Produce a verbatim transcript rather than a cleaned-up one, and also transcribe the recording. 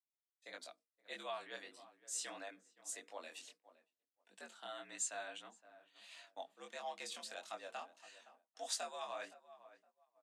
C'est comme ça. Édouard lui avait dit, si on aime, c'est pour la vie. Peut-être un message, non? Bon, l'opéra en question, c'est la Traviata. Pour savoir... Euh,